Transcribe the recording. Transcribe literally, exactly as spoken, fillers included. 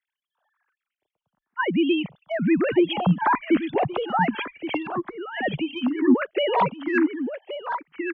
I believe everybody can. This is what they like. This is what they like. This is what they like to. This is what they like to.